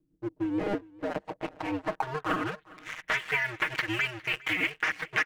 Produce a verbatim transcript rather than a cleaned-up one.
Ai đang chứng minh vị thế và sức